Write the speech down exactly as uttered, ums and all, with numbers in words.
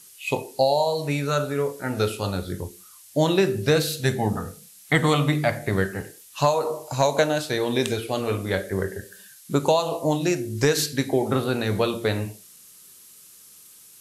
So all these are zero and this one is zero. Only this decoder, it will be activated. How, how can I say only this one will be activated? Because only this decoder's enable pin